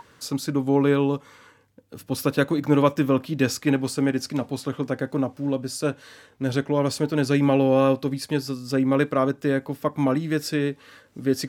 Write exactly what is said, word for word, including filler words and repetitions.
jsem si dovolil v podstatě jako ignorovat ty velké desky, nebo jsem je vždycky naposlechl tak jako napůl, aby se neřeklo, ale vlastně mě to nezajímalo, a to víc mě zajímaly právě ty jako fakt malý věci, věci,